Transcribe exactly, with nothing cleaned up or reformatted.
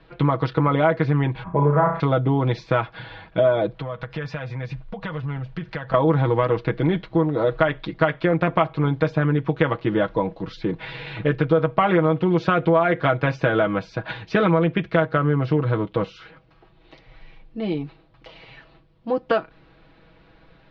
koska mä olin aikaisemmin ollut Raksalla duunissa ää, tuota, kesäisin ja sitten Pukevassa myymässä pitkään aikaa urheiluvarusteita. Nyt kun kaikki, kaikki on tapahtunut, niin tässähän meni Pukevakin vielä konkurssiin. Että tuota, paljon on tullut saatua aikaan tässä elämässä. Siellä mä olin pitkään aikaa myymässä urheilutossuja. Niin, mutta